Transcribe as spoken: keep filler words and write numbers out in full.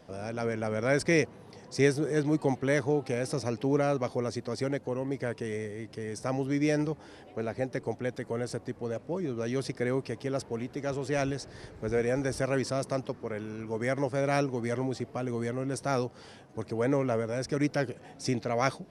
La, la verdad es que sí es, es muy complejo que a estas alturas, bajo la situación económica que, que estamos viviendo, pues la gente complete con ese tipo de apoyos, ¿verdad? Yo sí creo que aquí las políticas sociales pues deberían de ser revisadas tanto por el gobierno federal, gobierno municipal y gobierno del estado, porque bueno, la verdad es que ahorita sin trabajo,